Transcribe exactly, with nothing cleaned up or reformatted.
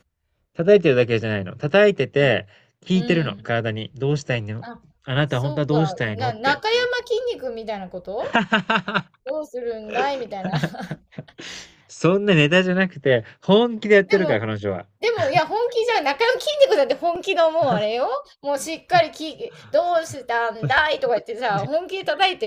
叩いてるだけじゃないの。叩いてて、聞いてるの、うん、体に。どうしたいの？ あ, あなた本当はどうしたいのって。中山筋肉みたいなことどうするんだいみたいな。そんなネタじゃなくて、本気でやってるから、彼女は。でも、いや、本気じゃ、中山筋肉だって本気のもうあれよ。もうしっかりき、どうしたんだいとか言ってさ、本気で叩いて